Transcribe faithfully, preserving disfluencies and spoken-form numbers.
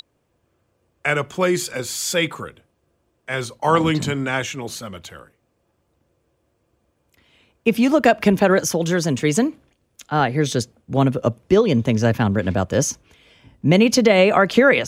at a place as sacred as Arlington National Cemetery? If you look up Confederate soldiers and treason, uh, here's just one of a billion things I found written about this. Many today are curious